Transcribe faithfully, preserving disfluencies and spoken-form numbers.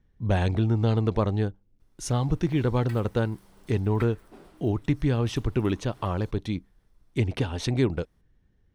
ബാങ്കിൽ നിന്നാണെന്ന് പറഞ്ഞ് സാമ്പത്തിക ഇടപാട് നടത്താൻ എന്നോട് ഒ. ടി. പി ആവശ്യപ്പെട്ട് വിളിച്ച ആളെപ്പറ്റി എനിക്ക് ആശങ്കയുണ്ട്.